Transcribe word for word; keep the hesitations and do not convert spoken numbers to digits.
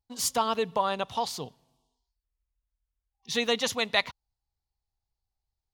started by an apostle. You see, they just went back